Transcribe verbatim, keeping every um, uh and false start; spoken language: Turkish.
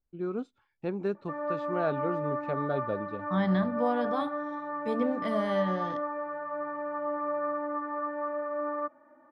ayarlıyoruz hem de toplu taşıma ayarlıyoruz. Mükemmel bence. Aynen. Bu arada benim eee,